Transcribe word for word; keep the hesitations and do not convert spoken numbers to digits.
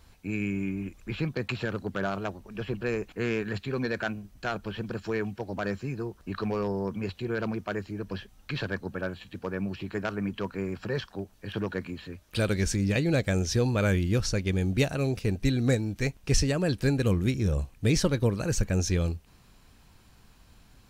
Y, y siempre quise recuperarla. Yo siempre, eh, el estilo mío de cantar pues siempre fue un poco parecido, y como mi estilo era muy parecido, pues quise recuperar ese tipo de música y darle mi toque fresco. Eso es lo que quise. Claro que sí, y hay una canción maravillosa que me enviaron gentilmente que se llama El Tren del Olvido. Me hizo recordar esa canción.